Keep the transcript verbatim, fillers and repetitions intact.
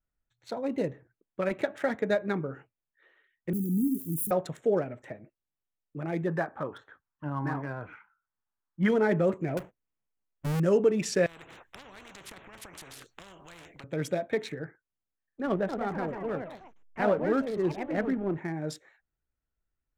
That's all I did, but I kept track of that number, and it immediately fell to four out of ten when I did that post. Oh my Now, gosh. you and I both know nobody said, "Oh, I need to check references. Oh, wait, but there's that picture." No, that's No, not that's how not it how it works. works. How How it it works works is is everyone everyone has